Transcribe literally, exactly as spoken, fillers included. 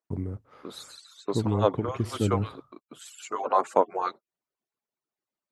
comme, Ce comme, sera comme mieux questionnaire? sur sur la forme orale.